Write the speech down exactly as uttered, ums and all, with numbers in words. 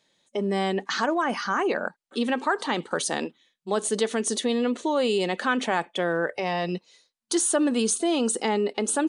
And then how do I hire even a part-time person? What's the difference between an employee and a contractor and just some of these things? And, and some